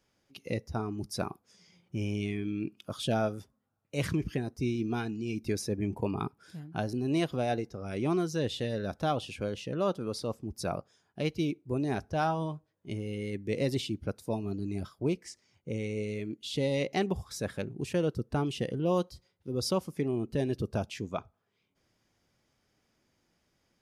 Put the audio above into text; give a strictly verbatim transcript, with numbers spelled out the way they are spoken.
את המוצר. עכשיו, איך מבחינתי, מה אני הייתי עושה במקומה? כן. אז נניח והיה לי את הרעיון הזה של אתר ששואל שאלות ובסוף מוצר. הייתי בונה אתר אה, באיזושהי פלטפורמה, נניח וויקס, אה, שאין בו שכל. הוא שואל את אותם שאלות ובסוף אפילו נותן את אותה תשובה.